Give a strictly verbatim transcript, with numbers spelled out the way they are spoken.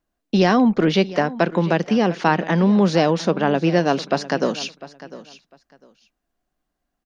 Hi ha un projecte per convertir el far en un museu sobre la vida dels pescadors.